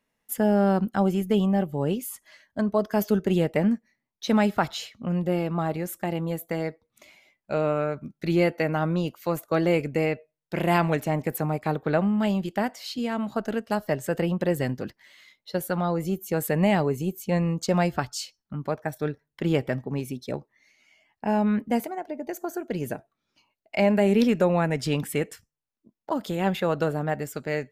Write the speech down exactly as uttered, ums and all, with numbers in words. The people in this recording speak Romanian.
să auziți de Inner Voice în podcastul Prieten, Ce mai faci? Unde Marius, care mi este uh, prieten, amic, fost coleg de prea mulți ani cât să mai calculăm, m-a invitat și am hotărât la fel să trăim prezentul. Și o să mă auziți, o să ne auziți în Ce mai faci? În podcastul Prieten, cum îi zic eu. Um, de asemenea, pregătesc o surpriză. And I really don't want to jinx it. Ok, am și eu o doza mea de super